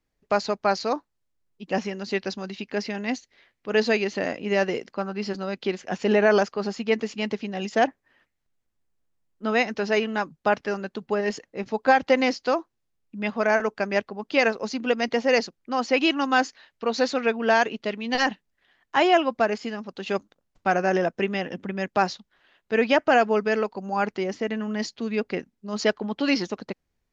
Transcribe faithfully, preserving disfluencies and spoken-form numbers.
paso a paso y haciendo ciertas modificaciones. Por eso hay esa idea de cuando dices, no ve, quieres acelerar las cosas, siguiente, siguiente, finalizar, ¿no ve? Entonces hay una parte donde tú puedes enfocarte en esto y mejorar o cambiar como quieras, o simplemente hacer eso. No, seguir nomás proceso regular y terminar. Hay algo parecido en Photoshop para darle la primer, el primer paso, pero ya para volverlo como arte y hacer en un estudio que no sea como tú dices, lo que te